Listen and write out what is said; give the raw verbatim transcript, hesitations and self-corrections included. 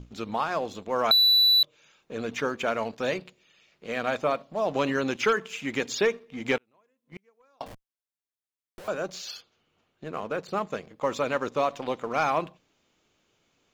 of miles of where I was in the church, I don't think. And I thought, well, when you're in the church, you get sick, you get anointed, you get well. Boy, that's, you know, that's something. Of course, I never thought to look around.